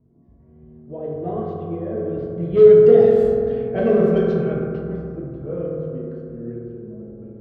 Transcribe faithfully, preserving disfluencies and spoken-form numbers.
Why, last year was the year of death. Emma reflects on how the twists and turns we experience in life.